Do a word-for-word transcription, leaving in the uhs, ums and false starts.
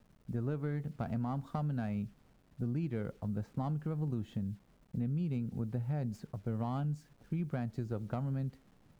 delivered by Imam Khamenei, the leader of the Islamic Revolution, in a meeting with the heads of Iran's three branches of government